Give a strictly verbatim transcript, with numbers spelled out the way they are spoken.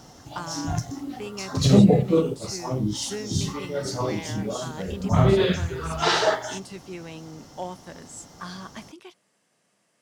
uh, being able to tune into Zoom meetings where uh, indie bookshoppers are interviewing authors. Uh, I think it